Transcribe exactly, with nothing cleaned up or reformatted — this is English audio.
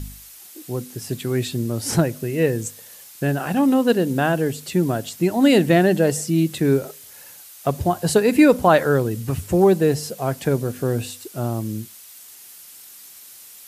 what the situation most likely is, then I don't know that it matters too much. The only advantage I see to apply, so if you apply early, before this October first um,